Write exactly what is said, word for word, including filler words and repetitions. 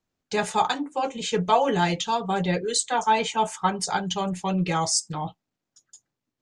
Der verantwortliche Bauleiter war der Österreicher Franz Anton von Gerstner.